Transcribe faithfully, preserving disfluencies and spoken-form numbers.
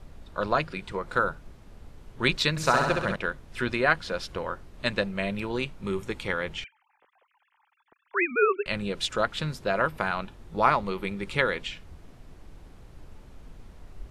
are likely to occur. Reach inside the printer through the access door and then manually move the carriage. Remove any obstructions that are found while moving the carriage.